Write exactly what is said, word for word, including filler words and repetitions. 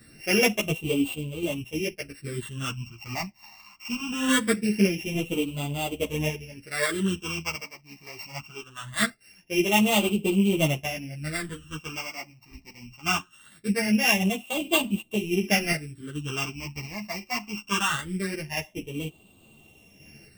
சொல்லப்பட்ட சில விஷயங்கள், அவங்க செய்யப்பட்ட சில விஷயங்கள் அப்படின்னு சொல்லலாம். சிம்புவை பத்தி சில விஷயங்கள் சொல்லியிருந்தாங்க. அதுக்கப்புறமா நினைக்கிறேன் வலிமை திரைப்படத்தை பத்தி சில விஷயங்கள் சொல்லியிருந்தாங்க. இதெல்லாமே அதுக்கு தெரிஞ்சுக்கிட்டாங்கப்பா எனக்கு என்னதான் தெரிஞ்சு சொல்ல வர அப்படின்னு சொல்லி தெரிஞ்சுன்னா, இப்ப வந்து அவங்க சைக்காட்டிஸ்ட் இருக்காங்க அப்படின்னு சொல்றது எல்லாருக்குமே தெரியும். சைக்காட்டிஸ்டோட அந்த ஒரு ஹாஸ்பிட்டல்